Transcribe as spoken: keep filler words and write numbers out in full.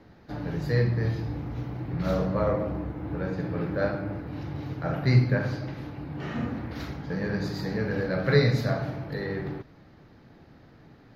presentes, estimado párroco, gracias por estar, artistas, señores y señores de la prensa. Eh,